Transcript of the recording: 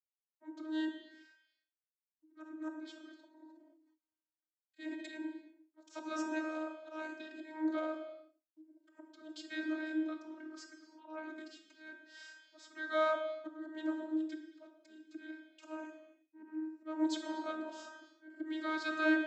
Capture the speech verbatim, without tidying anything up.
本当に何なんでしょうね。経験積んでは、はい、で、縁が本当に綺麗な縁だと思いますけど、はい、できて、それが海の方に出っ張っていて、はい、うん、まあ、もちろんあの海側じゃない